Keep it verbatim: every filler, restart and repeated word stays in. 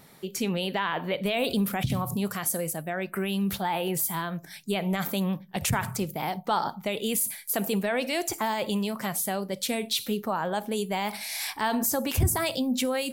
to me that their impression of Newcastle is a very green place. Um, yeah, nothing attractive there, but there is something very good uh, in Newcastle. The church people are lovely there. Um, so because I enjoy